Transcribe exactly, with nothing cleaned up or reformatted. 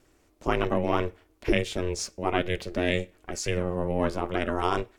Point number one, patience. What I do today, I see the rewards of later on.